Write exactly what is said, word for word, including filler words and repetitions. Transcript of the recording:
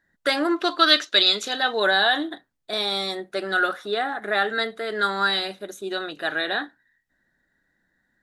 Tengo un poco de experiencia laboral en tecnología. Realmente no he ejercido mi carrera.